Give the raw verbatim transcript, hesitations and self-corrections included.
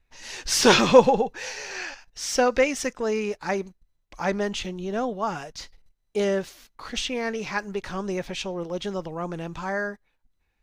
So, so basically, I I mentioned, you know what? If Christianity hadn't become the official religion of the Roman Empire,